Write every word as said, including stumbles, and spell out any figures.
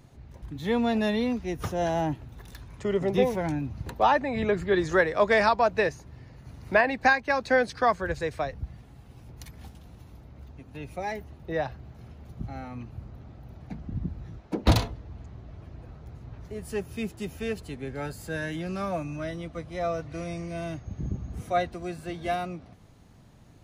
Gym and the ring, it's uh, two different, different things. Well, I think he looks good. He's ready. Okay, how about this? Manny Pacquiao turns Crawford if they fight. If they fight? Yeah. Um, it's a fifty fifty because, uh, you know, Manny Pacquiao doing a fight with the young